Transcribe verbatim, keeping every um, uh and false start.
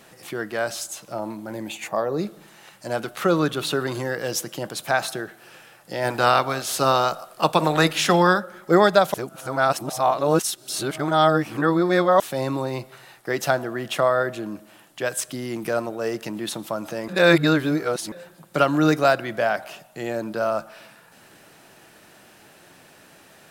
If you're a guest, um, my name is Charlie, and I have the privilege of serving here as the campus pastor. And uh, I was uh, up on the lake shore. We weren't that far. We were a family. Great time to recharge and jet ski and get on the lake and do some fun things. But I'm really glad to be back. And uh,